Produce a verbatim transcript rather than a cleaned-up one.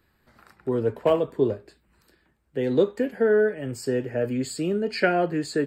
were the Qualipulette. They looked at her and said, "Have you seen the child who said